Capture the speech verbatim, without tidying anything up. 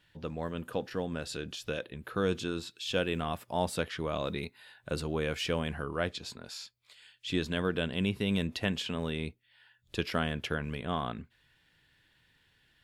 the Mormon cultural message that encourages shutting off all sexuality as a way of showing her righteousness. She has never done anything intentionally to try and turn me on.